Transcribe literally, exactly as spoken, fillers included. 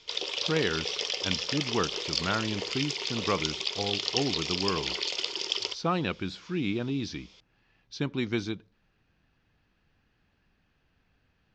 prayers, and good works of Marian priests and brothers all over the world. Sign up is free and easy. Simply visit